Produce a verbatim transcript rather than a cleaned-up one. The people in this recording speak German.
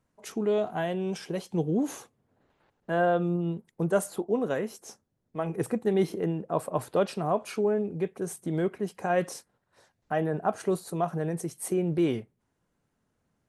Schule einen schlechten Ruf, ähm, und das zu Unrecht. Man, es gibt nämlich in, auf, auf deutschen Hauptschulen gibt es die Möglichkeit, einen Abschluss zu machen, der nennt sich zehn b.